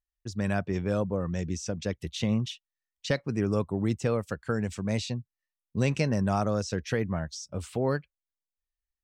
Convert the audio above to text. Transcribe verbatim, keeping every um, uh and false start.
may not be available or may be subject to change. Check with your local retailer for current information. Lincoln and Nautilus are trademarks of Ford.